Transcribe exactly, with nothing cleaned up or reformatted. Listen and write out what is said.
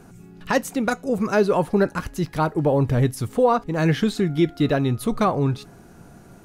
Heizt den Backofen also auf hundertachtzig Grad Ober- und Unterhitze vor. In eine Schüssel gebt ihr dann den Zucker und